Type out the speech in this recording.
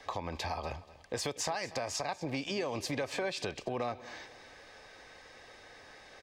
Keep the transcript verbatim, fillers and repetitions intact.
Kommentare. Es wird Zeit, dass Ratten wie ihr uns wieder fürchtet. Oder